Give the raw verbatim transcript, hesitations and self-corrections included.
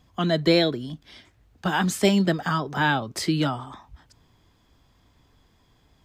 on a daily, but I'm saying them out loud to y'all.